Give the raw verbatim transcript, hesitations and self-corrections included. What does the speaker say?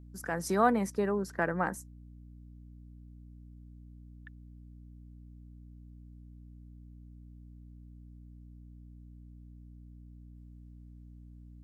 sus canciones, quiero buscar más.